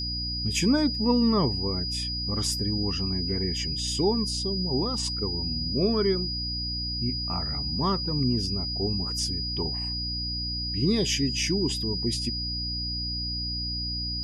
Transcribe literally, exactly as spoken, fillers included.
начинает волновать, растревоженный горячим солнцем, ласковым морем и ароматом незнакомых цветов. Пьянящее чувство постепенно